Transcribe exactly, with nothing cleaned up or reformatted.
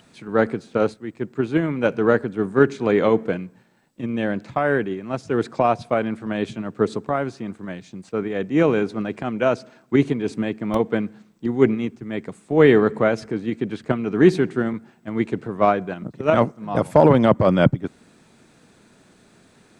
sort of records trust, we could presume that the records were virtually open in their entirety unless there was classified information or personal privacy information. So the ideal is when they come to us, we can just make them open. You wouldn't need to make a FOIA request because you could just come to the research room and we could provide them. Okay. So that now, was the model. Now following up on that, because